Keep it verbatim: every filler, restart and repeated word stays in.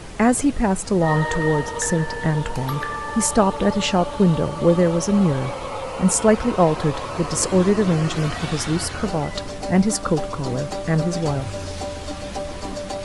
As he passed along towards Saint Antoine, he stopped at a shop window where there was a mirror, and slightly altered the disordered arrangement of his loose cravat and his coat collar and his wile.